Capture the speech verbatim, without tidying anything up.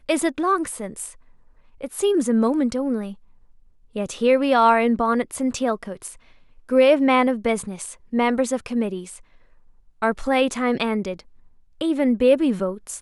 Is it long since? It seems a moment only. Yet here we are in bonnets and tailcoats, grave men of business, members of committees. Our playtime ended. Even baby votes.